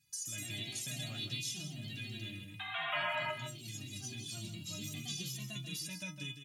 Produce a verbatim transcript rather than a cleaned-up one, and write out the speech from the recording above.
It's like the extended validation and then the, the, the, the, the, the, the, the, the, the, the, the, the, the, the, the,